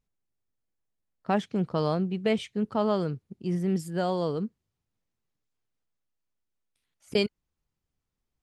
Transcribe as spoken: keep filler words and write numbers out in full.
Kaç gün kalalım? Bir beş gün kalalım. İznimizi de alalım. Senin